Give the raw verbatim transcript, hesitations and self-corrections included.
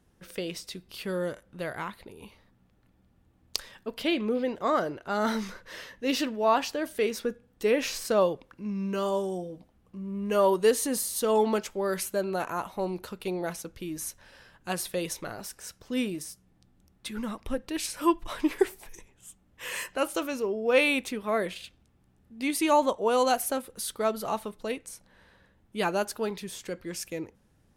face to cure their acne. Okay, moving on. Um, they should wash their face with dish soap. No, no, this is so much worse than the at-home cooking recipes as face masks. Please do not put dish soap on your face. That stuff is way too harsh. Do you see all the oil that stuff scrubs off of plates? Yeah, that's going to strip your skin.